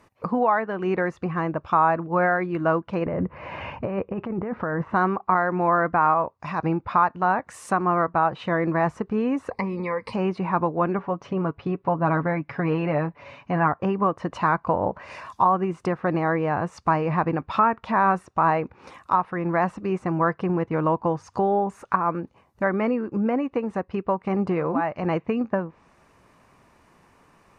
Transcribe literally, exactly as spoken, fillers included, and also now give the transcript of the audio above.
who are the leaders behind the pod? Where are you located? It, it can differ. Some are more about having potlucks. Some are about sharing recipes. In your case, you have a wonderful team of people that are very creative and are able to tackle all these different areas by having a podcast, by offering recipes and working with your local schools. Um, there are many, many things that people can do. And I think the